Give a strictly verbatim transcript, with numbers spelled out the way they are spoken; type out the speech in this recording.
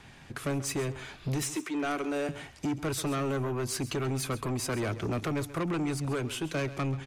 konsekwencje dyscyplinarne i personalne wobec kierownictwa komisariatu. Natomiast problem jest głębszy, tak jak pan